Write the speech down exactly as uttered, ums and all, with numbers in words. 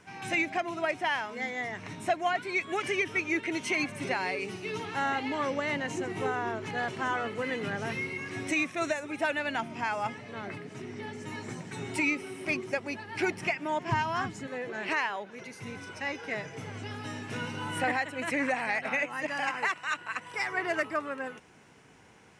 So you've come all the way down? Yeah, yeah, yeah. So why do you, what do you think you can achieve today? Uh, more awareness of uh, the power of women, really. Do you feel that we don't have enough power? No. Do you think that we could get more power? Absolutely. How? We just need to take it. So how do we do that? I don't know. I don't know. Get rid of the government.